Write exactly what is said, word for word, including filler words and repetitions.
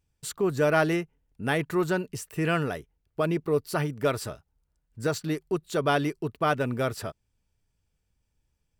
यसको जराले नाइट्रोजन स्थिरणलाई पनि प्रोत्साहित गर्छ, जसले उच्च बाली उत्पादन गर्छ।